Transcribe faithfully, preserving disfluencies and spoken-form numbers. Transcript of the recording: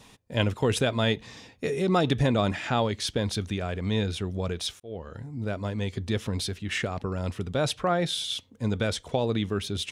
And of course, that might it might depend on how expensive the item is or what it's for. That might make a difference if you shop around for the best price and the best quality versus